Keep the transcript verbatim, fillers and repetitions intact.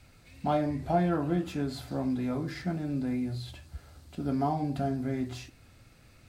My empire reaches from the ocean in the east to the mountain ridge